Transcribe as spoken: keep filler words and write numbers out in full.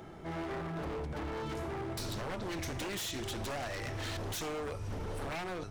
So I want to introduce you today to one of